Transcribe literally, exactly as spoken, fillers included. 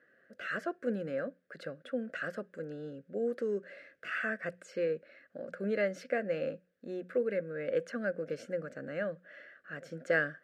다섯 분이네요. 그죠? 총 다섯 분이 모두 다 같이 어, 동일한 시간에 이 프로그램을 애청하고 계시는 거잖아요. 아, 진짜